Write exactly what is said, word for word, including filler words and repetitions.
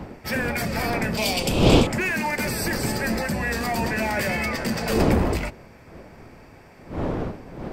During the carnival, deal with the system when we're round the iron.